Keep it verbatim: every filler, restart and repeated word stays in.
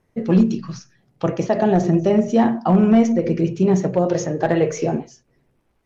políticos, porque sacan la sentencia a un mes de que Cristina se pueda presentar a elecciones.